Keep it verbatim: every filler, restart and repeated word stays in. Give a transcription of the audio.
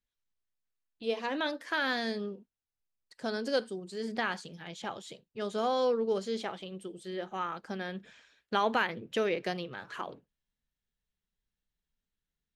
也还蛮看，可能这个组织是大型还是小型。有时候如果是小型组织的话，可能老板就也跟你蛮好的。